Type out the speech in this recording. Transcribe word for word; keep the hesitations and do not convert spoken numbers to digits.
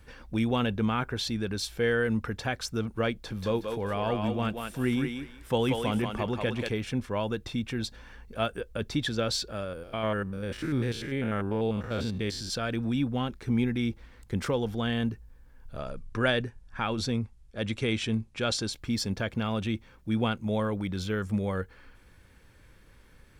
We want a democracy that is fair and protects the right to vote, to vote for, for all. all. We, want we want free, free fully, fully funded, funded public, public education ed- for all that teachers uh, uh, teaches us uh, our uh, true history and our role in present-day society. We want community control of land, uh, bread, housing, education, justice, peace, and technology. We want more. We deserve more.